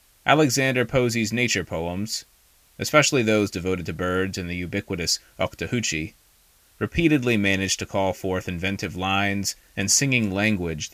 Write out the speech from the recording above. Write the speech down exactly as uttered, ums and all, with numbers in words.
Alexander Posey's nature poems, especially those devoted to birds and the ubiquitous Octahuchi, repeatedly managed to call forth inventive lines and singing language